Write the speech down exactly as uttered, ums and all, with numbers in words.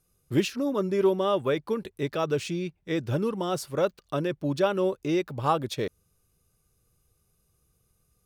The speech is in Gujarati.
વિષ્ણુ મંદિરોમાં, વૈકુંઠ એકાદશી એ ધનુર્માસ વ્રત અને પૂજાનો એક ભાગ છે.